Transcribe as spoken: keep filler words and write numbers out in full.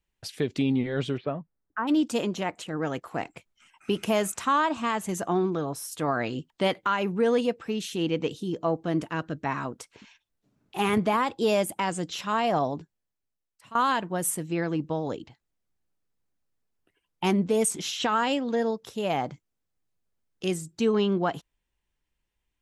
fifteen years or so? I need to inject here really quick because Todd has his own little story that I really appreciated that he opened up about. And that is, as a child, Todd was severely bullied. And this shy little kid is doing what